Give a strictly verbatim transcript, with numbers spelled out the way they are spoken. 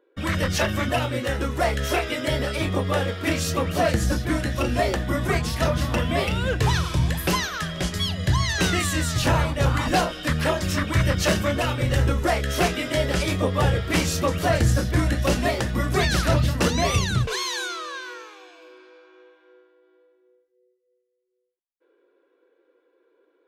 With the chat phenomenon, the red dragon and the able-bodied peaceful place, the beautiful land where rich culture remain. This is China, we love the country. With the chat phenomenon, the red dragon and the able-bodied peaceful place, the beautiful land where rich culture remain.